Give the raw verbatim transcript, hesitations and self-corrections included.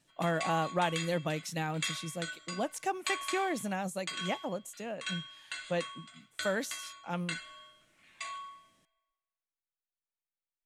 are uh, riding their bikes now. And so she's like, let's come fix yours. And I was like, yeah, let's do it. And, but first, I'm